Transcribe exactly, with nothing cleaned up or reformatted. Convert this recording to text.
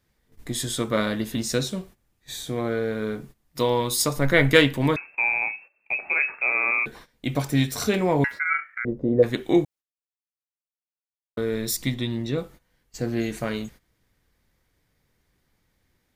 Que ce soit bah, les félicitations. Que ce soit. euh, dans certains cas, un gars, il- pour moi, il partait de très loin. Il était- il avait aucun euh, skill de ninja. Ça avait, enfin, il-